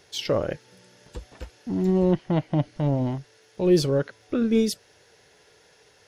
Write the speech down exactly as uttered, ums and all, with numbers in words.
Let's try. Please work. Please.